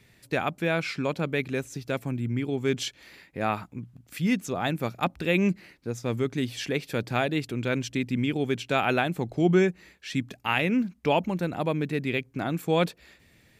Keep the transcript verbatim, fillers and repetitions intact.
Der Abwehr, Schlotterbeck lässt sich da von Demirovic ja viel zu einfach abdrängen. Das war wirklich schlecht verteidigt und dann steht Demirovic da allein vor Kobel, schiebt ein, Dortmund dann aber mit der direkten Antwort.